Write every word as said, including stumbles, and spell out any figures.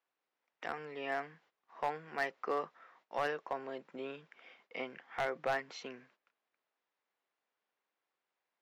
Tang Liang, Hong Michael Olcomedy, and Harbans Singh.